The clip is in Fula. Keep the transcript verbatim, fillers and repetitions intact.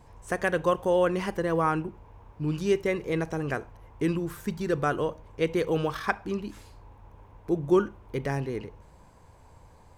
sakata gorko o nehata rewandu no jiyeten e natal ngal e ndu fijira bal o ete omo haɓɓindi ɓoggol e dandede